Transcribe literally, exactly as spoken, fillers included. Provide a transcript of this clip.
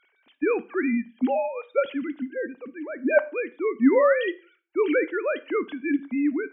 Still pretty small, especially when compared to something like Netflix, so if you are a filmmaker like Joe Kosinski with